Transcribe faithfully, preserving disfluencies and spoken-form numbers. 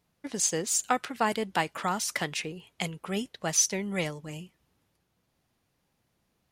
Services are provided by CrossCountry and Great Western Railway.